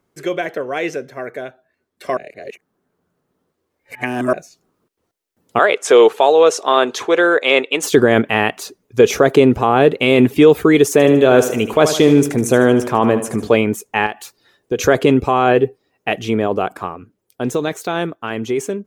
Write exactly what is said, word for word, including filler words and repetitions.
Let's go back to Ryza, Tarka. Tarka. Yes. All right, so follow us on Twitter and Instagram at the Trek In Pod, and feel free to send us any questions, concerns, comments, complaints at the Trek In Pod at gmail dot com. Until next time, I'm Jason.